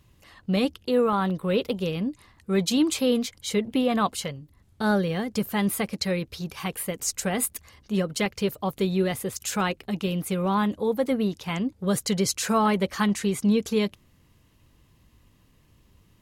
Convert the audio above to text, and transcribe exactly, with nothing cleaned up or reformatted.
Make Iran great again, regime change should be an option. Earlier, Defense Secretary Pete Hegseth stressed the objective of the U S's strike against Iran over the weekend was to destroy the country's nuclear